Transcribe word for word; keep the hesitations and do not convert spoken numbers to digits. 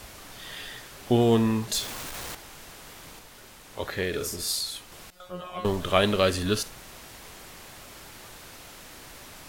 Und okay, das ist, keine Ahnung, dreiunddreißig Listen.